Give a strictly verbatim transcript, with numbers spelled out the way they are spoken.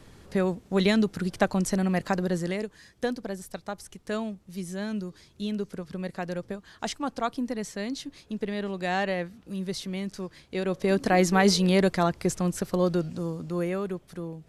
Eu, olhando para o que está acontecendo no mercado brasileiro, tanto para as startups que estão visando, indo para o mercado europeu, acho que uma troca interessante. Em primeiro lugar, é, o investimento europeu traz mais dinheiro, aquela questão que você falou do, do, do euro para o